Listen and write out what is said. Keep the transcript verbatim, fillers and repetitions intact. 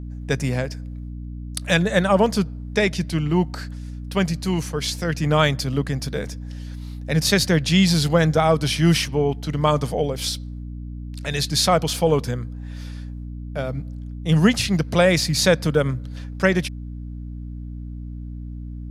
that he had. And, and I want to take you to Luke twenty-two, verse thirty-nine, to look into that. And it says there, Jesus went out as usual to the Mount of Olives, and his disciples followed him. Um, in reaching the place, he said to them, pray that you